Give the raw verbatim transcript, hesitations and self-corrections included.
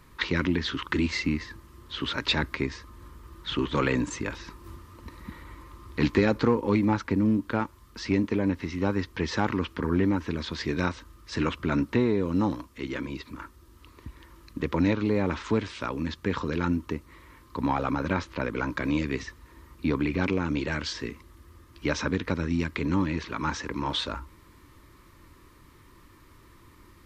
hojearle sus crisis, sus achaques, sus dolencias. El teatro, hoy más que nunca, siente la necesidad de expresar los problemas de la sociedad, se los plantee o no ella misma, de ponerle a la fuerza un espejo delante, como a la madrastra de Blancanieves, y obligarla a mirarse y a saber cada día que no es la más hermosa,